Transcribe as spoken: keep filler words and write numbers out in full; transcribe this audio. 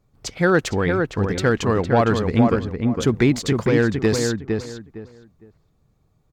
territory, territory or the territorial, or the territorial waters, of, waters England. of England. So Bates so declared, Bates declared this, this